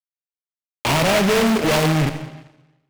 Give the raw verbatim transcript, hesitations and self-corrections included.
아라곤 왕